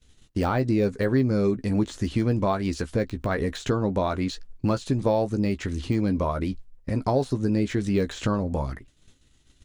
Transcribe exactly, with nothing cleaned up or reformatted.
The idea of every mode in which the human body is affected by external bodies must involve the nature of the human body and also the nature of the external body.